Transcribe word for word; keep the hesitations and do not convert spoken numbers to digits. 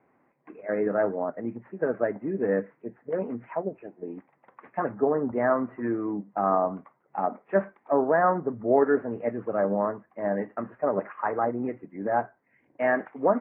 the area that I want. And you can see that as I do this, it's very intelligently kind of going down to um, uh, just around the borders and the edges that I want, and it, I'm just kind of like highlighting it to do that. And once